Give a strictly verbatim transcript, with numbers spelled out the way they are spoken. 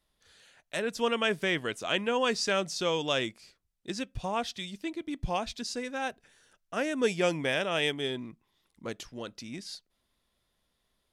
And it's one of my favorites. I know I sound so like, is it posh? Do you think it'd be posh to say that? I am a young man. I am in my twenties.